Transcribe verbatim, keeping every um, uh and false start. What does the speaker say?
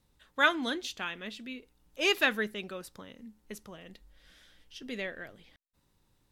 Around lunchtime, I should be, if everything goes plan is planned, should be there early.